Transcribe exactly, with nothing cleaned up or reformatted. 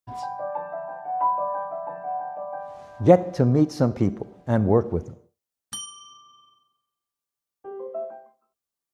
Get to meet some people and work with them.